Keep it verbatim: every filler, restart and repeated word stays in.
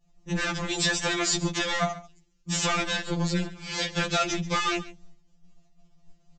E nella provincia esterna si poteva fare delle cose e per dargli il pane.